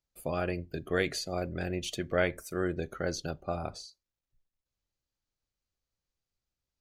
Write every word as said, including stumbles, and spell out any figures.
fighting, the Greek side managed to break through the Kresna Pass.